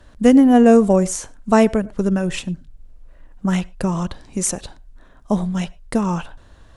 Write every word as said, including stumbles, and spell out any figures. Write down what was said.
Then in a low voice, vibrant with emotion, "My God," he said. "Oh, my God."